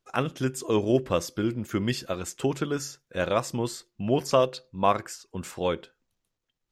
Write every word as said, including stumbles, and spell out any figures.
Antlitz Europas bilden für mich Aristoteles, Erasmus, Mozart, Marx und Freud.